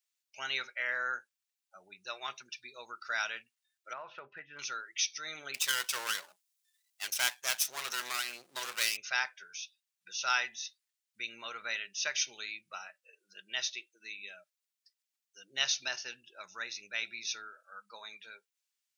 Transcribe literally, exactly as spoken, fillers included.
plenty of air. Uh, we don't want them to be overcrowded, but also pigeons are extremely territorial. In fact, that's one of their main motivating factors, besides being motivated sexually by the nesting, the uh, the nest method of raising babies are, are going to